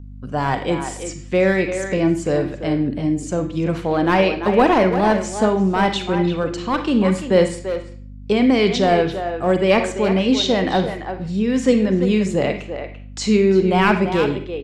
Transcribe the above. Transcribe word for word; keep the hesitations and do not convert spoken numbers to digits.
that. It's very expansive and, and so beautiful. And I, what I love so much when you were talking is this image of, or the explanation of using the music to navigate